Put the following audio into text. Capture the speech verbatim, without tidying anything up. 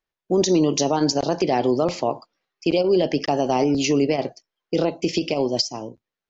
Uns minuts abans de retirar-ho del foc, tireu-hi la picada d'all i julivert, i rectifiqueu de sal.